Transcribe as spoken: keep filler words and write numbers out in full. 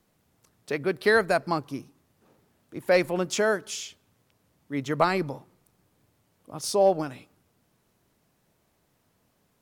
Take good care of that monkey. Be faithful in church. Read your Bible. Go out soul winning.